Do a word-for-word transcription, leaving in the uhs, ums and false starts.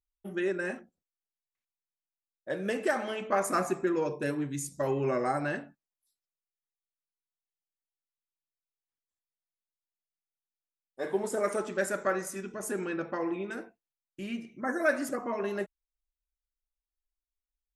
ver, né? É, nem que a mãe passasse pelo hotel e visse Paola lá, né? É como se ela só tivesse aparecido para ser mãe da Paulina. E... Mas ela disse para Paulina